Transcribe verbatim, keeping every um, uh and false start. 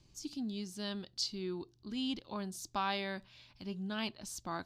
So you can use them to lead or inspire and ignite a spark